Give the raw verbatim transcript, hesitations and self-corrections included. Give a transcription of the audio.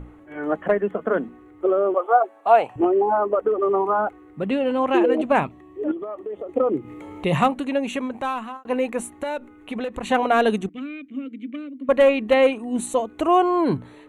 Makai tu Satron. Kalau Bapak. Oi. Mana baduk nora. Baduk nora na jubab. Jubab di Satron. Te hang tu kinang isyam mentaha kani ke step ki boleh persyang manala ke jubab ha ke jubab kepada dai usok trun